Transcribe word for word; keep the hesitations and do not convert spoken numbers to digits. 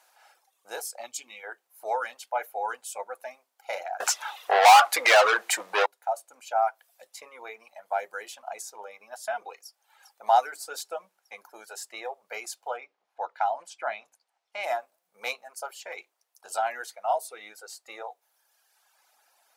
This engineered four inch by four inch Soberthane pads locked together to build custom shock attenuating and vibration isolating assemblies. The modular system includes a steel base plate for column strength and maintenance of shape. Designers can also use a steel